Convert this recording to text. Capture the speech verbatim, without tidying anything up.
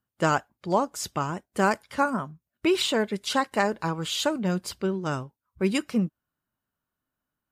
dot blogspot dot com. Be sure to check out our show notes below, where you can